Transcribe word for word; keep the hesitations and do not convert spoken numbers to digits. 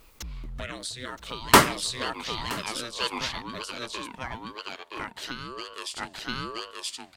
We don't see our key. We don't see our key. That's just our key is to key is to